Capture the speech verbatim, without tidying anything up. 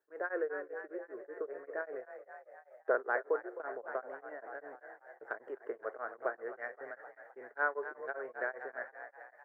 ไม่ได้เลยในชีวิตอยู่ที่ตัวเองไม่ได้เลยแต่หลายคนที่มาบอกตอนนี้เนี่ยท่านภาษาอังกฤษเก่งกว่าตอนอนุบาลเยอะแยะใช่ไหมกินข้าวก็กินข้าวเองได้ใช่ไหม